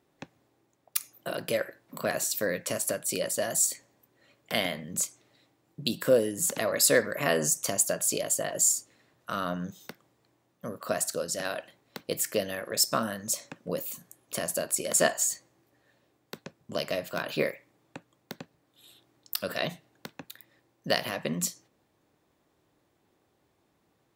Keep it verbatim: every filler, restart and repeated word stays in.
a GET request for test.css, and because our server has test.css, um, a request goes out, it's gonna respond with test.css, like I've got here. Okay, that happened.